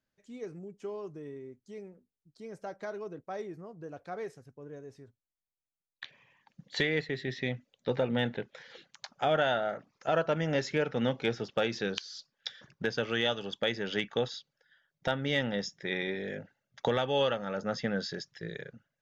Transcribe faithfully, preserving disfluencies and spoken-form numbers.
Aquí es mucho de quién, quién está a cargo del país, ¿no? De la cabeza, se podría decir. Sí, sí, sí, sí, totalmente. Ahora, ahora también es cierto, ¿no? Que esos países desarrollados, los países ricos, también este, colaboran a las naciones este,